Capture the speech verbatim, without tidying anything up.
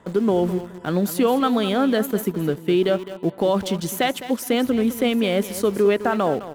Novo anunciou na manhã desta segunda-feira o corte de sete por cento no I C M S sobre o etanol.